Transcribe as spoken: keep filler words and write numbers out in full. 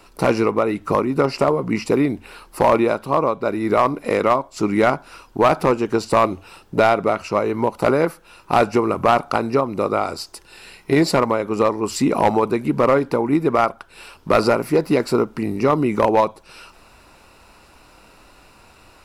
تجربه کاری داشته و بیشترین فعالیت‌ها را در ایران، عراق، سوریه و تاجیکستان در بخش‌های مختلف از جمله برق انجام داده است. این سرمایه‌گذار روسی آمادگی برای تولید برق به ظرفیت صد و پنجاه میگاوات